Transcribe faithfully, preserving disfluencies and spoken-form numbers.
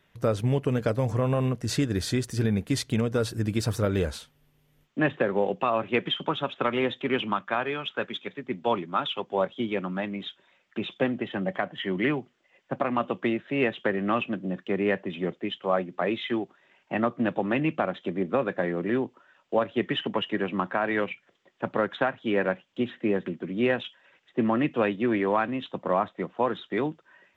Εορτασμού των εκατό χρονών της ίδρυσης της ελληνικής κοινότητας Δυτικής Αυστραλίας. Ναι, Στέργο, ο Αρχιεπίσκοπος Αυστραλίας κ. Μακάριος θα επισκεφτεί την πόλη μας, όπου αρχή γενομένης της πέμπτης ενδεκάτης Ιουλίου θα πραγματοποιηθεί εσπερινώς με την ευκαιρία της γιορτής του Άγιου Παΐσιου, ενώ την επομένη Παρασκευή δώδεκα Ιουλίου ο Αρχιεπίσκοπος κ. Μακάριος θα προεξάρχει ιεραρχικής θείας λειτουργίας στη Μονή του Αγίου Ιωάννη στο προάστιο Forestfield,